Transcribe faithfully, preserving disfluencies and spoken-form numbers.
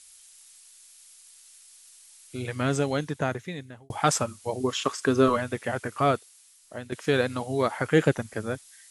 لماذا وأنتِ تعرفين أنه حصل وهو الشخص كذا وعندِك اعتقاد وعندِك فعل أنه هو حقيقةً كذا؟